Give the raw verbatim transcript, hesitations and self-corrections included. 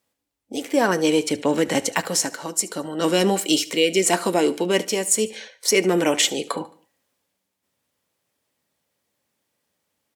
Nikdy ale neviete povedať, ako sa k hocikomu novému v ich triede zachovajú pubertiaci v siedmom ročníku.